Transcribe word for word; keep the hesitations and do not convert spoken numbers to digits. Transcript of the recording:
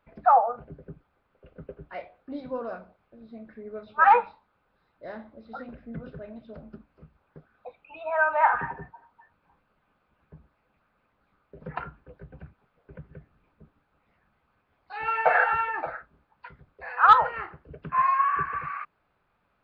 Ej, bliv hvor du er. Jeg skal se en creeper springe. Nej. Ja, jeg skal se en creeper springe i tårn. Jeg skal lige have noget mere. Au!